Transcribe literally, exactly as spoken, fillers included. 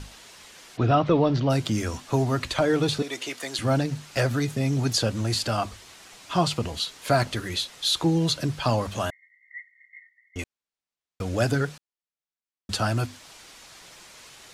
Without the ones like you, who work tirelessly to keep things running, everything would suddenly stop. Hospitals, factories, schools, and power plants. The weather, time of